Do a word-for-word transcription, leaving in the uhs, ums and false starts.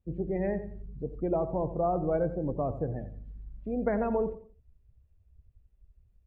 हो चुके हैं, जबकि लाखों अफराद वायरस से मुतासिर हैं। चीन पहला मुल्क